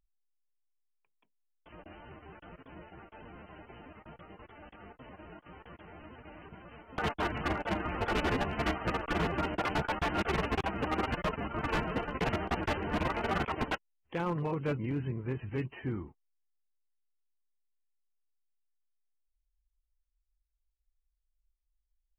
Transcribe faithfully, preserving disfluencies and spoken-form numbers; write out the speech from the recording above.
Download them using this vid too.